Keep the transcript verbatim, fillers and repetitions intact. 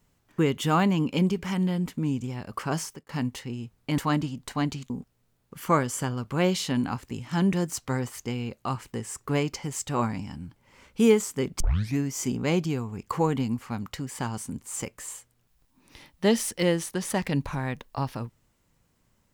We're joining independent media across the country in twenty twenty-two for a celebration of the hundredth birthday of this great historian. Here's the T U C radio recording from two thousand six. This is the second part of a